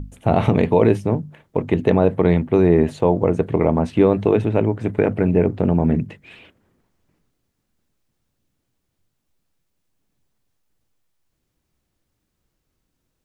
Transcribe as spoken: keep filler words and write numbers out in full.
hasta mejores, ¿no? Porque el tema de, por ejemplo, de softwares, de programación, todo eso es algo que se puede aprender autónomamente.